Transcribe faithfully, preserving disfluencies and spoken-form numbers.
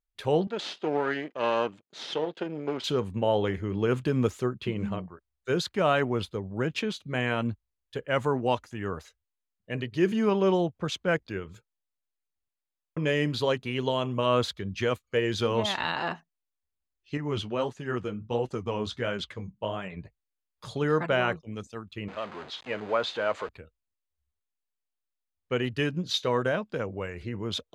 told the story of Sultan Musa of Mali, who lived in the thirteen Mhm. hundreds. This guy was the richest man to ever walk the earth. And to give you a little perspective, names like Elon Musk and Jeff Bezos, Yeah. he was wealthier than both of those guys combined, clear back Incredible. in the thirteen hundreds in West Africa. But he didn't start out that way. He was